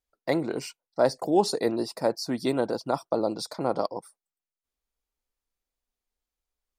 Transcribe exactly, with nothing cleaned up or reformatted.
Englisch weist große Ähnlichkeit zu jener des Nachbarlandes Kanada auf.